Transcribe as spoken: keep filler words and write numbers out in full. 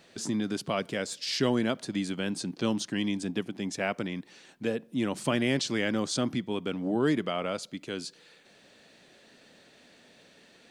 listening to this podcast, showing up to these events and film screenings and different things happening that, you know, financially, I know some people have been worried about us because